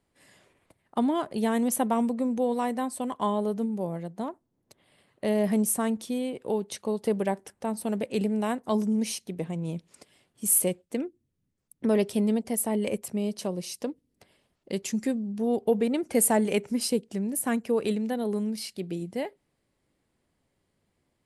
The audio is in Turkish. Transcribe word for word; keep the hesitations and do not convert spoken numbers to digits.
Ama yani mesela ben bugün bu olaydan sonra ağladım bu arada. Ee, hani sanki o çikolatayı bıraktıktan sonra bir elimden alınmış gibi hani hissettim. Böyle kendimi teselli etmeye çalıştım. E, çünkü bu o benim teselli etme şeklimdi. Sanki o elimden alınmış gibiydi.